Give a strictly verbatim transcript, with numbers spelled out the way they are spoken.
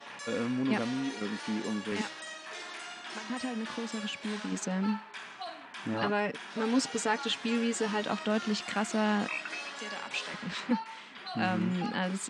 äh, Monogamie ja. irgendwie irgendwie. Ja. Man hat halt eine größere Spielwiese. Ja. Aber man muss besagte Spielwiese halt auch deutlich krasser da abstecken. Mhm. ähm, als